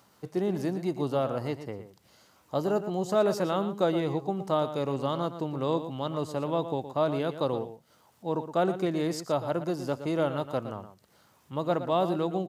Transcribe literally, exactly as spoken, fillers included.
बेहतरीन ज़िंदगी गुजार रहे थे। हज़रत मूसा अलैहिस्सलाम का ये हुक्म था कि रोज़ाना तुम लोग मन और सलवा को खा लिया करो और कल के लिए इसका हरगिज़ ज़ख़ीरा न करना, मगर बाज़ लोगों